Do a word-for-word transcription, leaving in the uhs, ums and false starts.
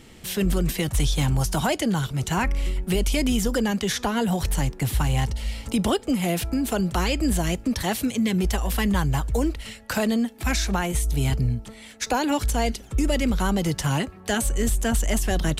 fünfundvierzig her musste. Heute Nachmittag wird hier die sogenannte Stahlhochzeit gefeiert. Die Brückenhälften von beiden Seiten treffen in der Mitte aufeinander und können verschweißt werden. Stahlhochzeit über dem Rame de Tal, das ist das S W R drei